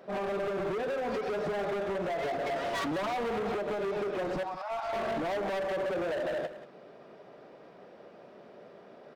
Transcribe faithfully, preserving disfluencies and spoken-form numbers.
ಬೇರೆ ಒಂದು ಕೆಲಸ ಆಗಬೇಕು ಅಂದಾಗ ನಾವು ನಿಮ್ಮ ಜೊತೆ ನಿಂತು ಕೆಲಸ ನಾವು ಮಾಡ್ಕೊಡ್ತೇವೆ.